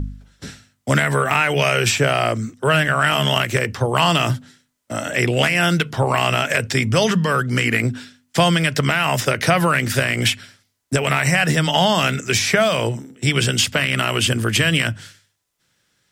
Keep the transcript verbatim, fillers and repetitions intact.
whenever I was um, running around like a piranha, uh, a land piranha at the Bilderberg meeting, foaming at the mouth, uh, covering things, that when I had him on the show, he was in Spain, I was in Virginia,